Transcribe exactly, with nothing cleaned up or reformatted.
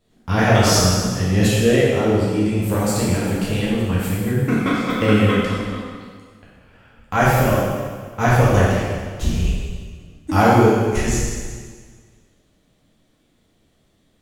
I have a son, and yesterday I was eating frosting out of a can with my finger, and I felt, I felt like a king. I would, because